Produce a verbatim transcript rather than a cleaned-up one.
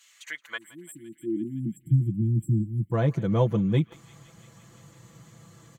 Strict measures break at a Melbourne meat